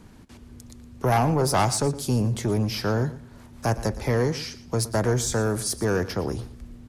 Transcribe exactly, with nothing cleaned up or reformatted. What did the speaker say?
Brown was also keen to ensure that the parish was better served spiritually.